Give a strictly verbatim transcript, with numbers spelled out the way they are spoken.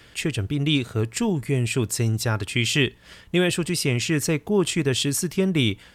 确诊病例和住院数增加的趋势。另外，数据显示，在过去的十四天里，